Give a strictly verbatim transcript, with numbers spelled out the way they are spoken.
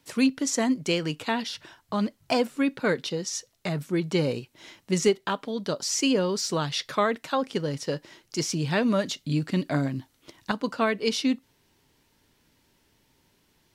three percent daily cash on every purchase every day. Visit apple.co slash card calculator to see how much you can earn. Apple Card issued